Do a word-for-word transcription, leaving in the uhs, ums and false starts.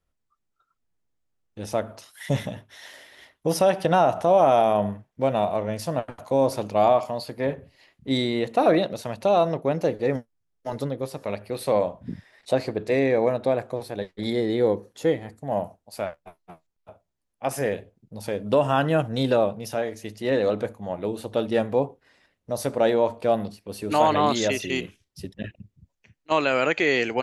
Exacto. Vos sabés que nada, estaba, bueno, organizando unas cosas, el trabajo, no sé qué, y estaba bien, o sea, me estaba dando cuenta de que hay un montón de cosas para las que uso ChatGPT o bueno, todas las cosas de la I A y digo, che, es como, o sea, hace, no sé, dos años ni lo, ni sabía que existía y de golpe es como lo uso todo el tiempo. No sé por ahí vos qué onda, tipo, si No, usás la no, I A, sí, sí. si, si tenés- No, la verdad que el